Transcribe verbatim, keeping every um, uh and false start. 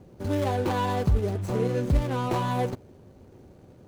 We are live, we are tears in our eyes.